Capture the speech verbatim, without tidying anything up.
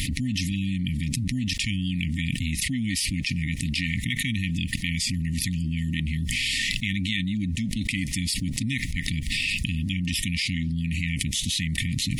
the bridge volume, I've got the bridge tone, I've got a three-way switch, and I've got the jack. And I kind of have the capacitor and everything all wired in here. And again, you would duplicate this with the neck pickup. Um, I'm just going to show you one half. It's the same concept.